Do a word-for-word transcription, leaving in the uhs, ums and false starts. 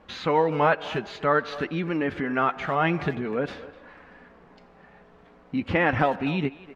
so much it starts to, even if you're not trying to do it, you can't help eating.